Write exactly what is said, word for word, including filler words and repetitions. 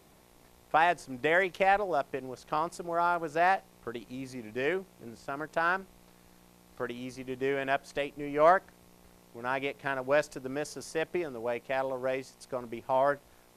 If I had some dairy cattle up in Wisconsin where I was at, pretty easy to do in the summertime. Pretty easy to do in upstate New York. When I get kind of west of the Mississippi and the way cattle are raised, it's going to be hard.